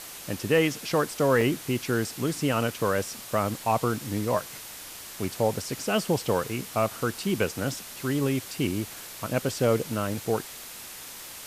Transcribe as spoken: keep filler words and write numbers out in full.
And today's short story features Luciana Torres from Auburn, New York. We told the successful story of her tea business, Three Leaf Tea, on episode nine forty.